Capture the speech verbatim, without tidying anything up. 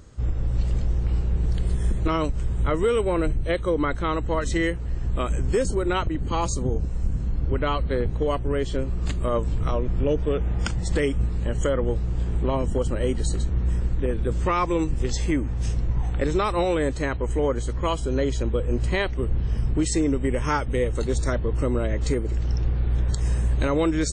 Now, I really want to echo my counterparts here. Uh, this would not be possible without the cooperation of our local, state, and federal law enforcement agencies. The, the problem is huge. And it's not only in Tampa, Florida, it's across the nation, but in Tampa, we seem to be the hotbed for this type of criminal activity. And I wanted to just